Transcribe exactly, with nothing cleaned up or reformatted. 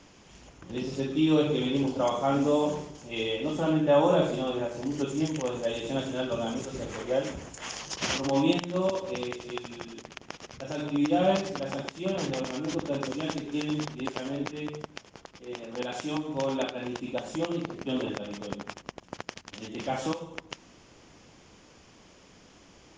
En ese sentido es que venimos trabajando, eh, no solamente ahora, sino desde hace mucho tiempo, desde la Dirección Nacional de Ordenamiento Territorial, promoviendo eh, el, las actividades, las acciones de ordenamiento territorial que tienen directamente eh, relación con la planificación y gestión del territorio. En este caso,